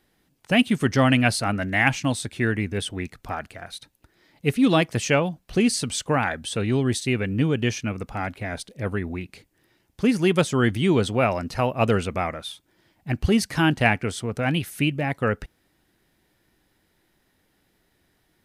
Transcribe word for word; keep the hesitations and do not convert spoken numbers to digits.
Thank you for joining us on the National Security This Week podcast. If you like the show, please subscribe so you'll receive a new edition of the podcast every week. Please leave us a review as well and tell others about us. And please contact us with any feedback or opinion.